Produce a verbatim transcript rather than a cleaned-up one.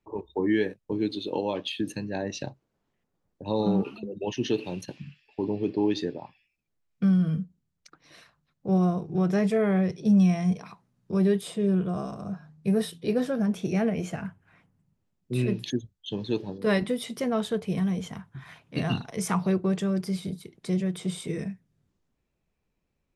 很活跃，或者只是偶尔去参加一下，然后可能魔术社团参活动会多一些吧。嗯，我我在这儿一年，我就去了一个社一个社团体验了一下，嗯，是什么社团呢？对，就去剑道社体验了一下，也想回国之后继续去接着去学。